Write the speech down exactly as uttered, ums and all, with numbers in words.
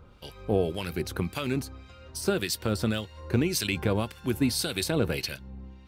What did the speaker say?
or one of its components, service personnel can easily go up with the service elevator.